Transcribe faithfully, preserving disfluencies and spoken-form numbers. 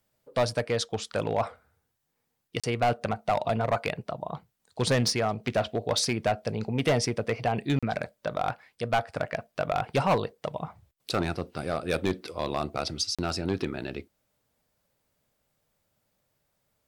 ottaa sitä keskustelua, ja se ei välttämättä ole aina rakentavaa, kun sen sijaan pitäisi puhua siitä, että niin kuin miten siitä tehdään ymmärrettävää ja backtrackattavaa ja hallittavaa. Se on ihan totta, ja, ja nyt ollaan pääsemässä sen asian ytimeen, eli